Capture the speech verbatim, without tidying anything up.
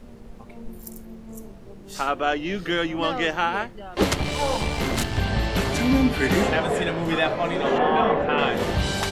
Okay. How about you, girl? You want to get high? Oh. Tell me I'm pretty. I haven't seen a movie that funny in a long time.